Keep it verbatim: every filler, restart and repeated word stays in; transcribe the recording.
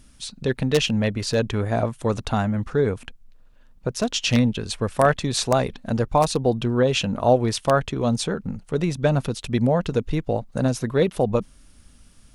their condition may be said to have for the time improved. But such changes were far too slight, and their possible duration always far too uncertain, for these benefits to be more to the people than as the grateful but